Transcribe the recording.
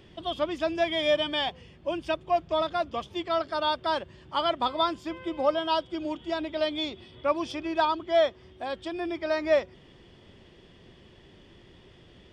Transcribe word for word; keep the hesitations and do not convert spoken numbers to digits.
तो सभी संदेह के घेरे में उन सबको तोड़कर ध्वस्तीकरण कराकर अगर भगवान शिव की भोलेनाथ की मूर्तियां निकलेंगी, प्रभु श्री राम के चिन्ह निकलेंगे,